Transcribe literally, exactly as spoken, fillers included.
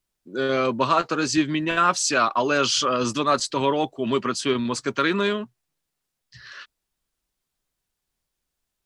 багато разів мінявся, але ж з дванадцятого року ми працюємо з Катериною.